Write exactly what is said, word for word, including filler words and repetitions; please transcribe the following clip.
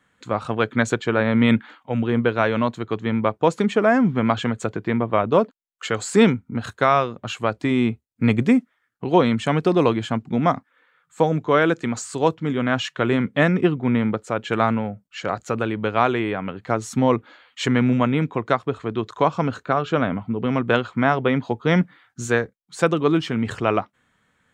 והחברי כנסת של הימין אומרים ברעיונות וכותבים בפוסטים שלהם, ומה שמצטטים בוועדות. כשעושים מחקר השוואתי נגדי, רואים שהמתודולוגיה שם פגומה. פורום קהלת עם עשרות מיליוני השקלים, אין ארגונים בצד שלנו, שהצד הליברלי, המרכז שמאל, שממומנים כל כך בכבדות. כוח המחקר שלהם, אנחנו מדברים על בערך מאה וארבעים חוקרים, זה סדר גודל של מכללה.